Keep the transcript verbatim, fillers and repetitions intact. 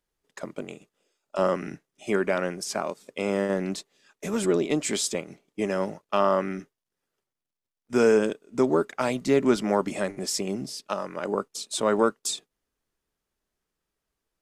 company um, here down in the South. And it was really interesting, you know. Um, the the work I did was more behind the scenes. Um, I worked, so I worked